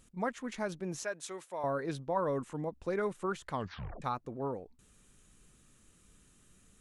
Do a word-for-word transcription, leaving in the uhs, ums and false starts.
Much which has been said so far is borrowed from what Plato first taught the world.